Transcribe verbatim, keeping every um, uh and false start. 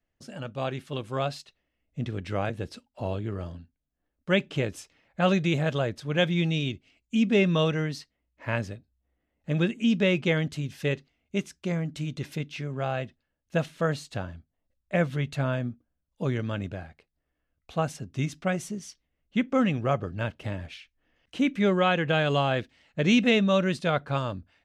and a body full of rust into a drive that's all your own. Brake kits, L E D headlights, whatever you need, eBay Motors has it. And with eBay Guaranteed Fit, it's guaranteed to fit your ride the first time, every time, or your money back. Plus, at these prices, you're burning rubber, not cash. Keep your ride or die alive at ebay motors dot com.